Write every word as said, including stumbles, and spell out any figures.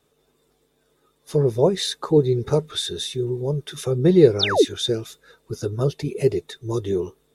For voice coding purposes, you will want to familiarize yourself with the Multi-Edit module.